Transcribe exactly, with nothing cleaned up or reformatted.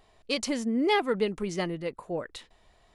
It has never been presented at court.